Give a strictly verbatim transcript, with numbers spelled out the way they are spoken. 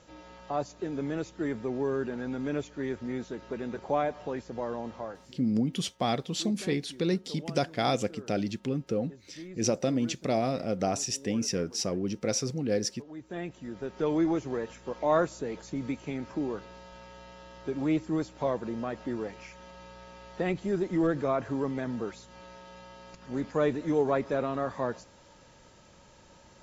in the ministry of the word and in the ministry of music, but in the quiet place of our own hearts. Que muitos partos são feitos pela equipe da casa que está ali de plantão, exatamente para dar assistência de saúde para essas mulheres que. We thank you that though he was rich, for our sakes he became poor, that we through his poverty might be rich. Thank you that you are a God who remembers. We pray that you will write that on our hearts.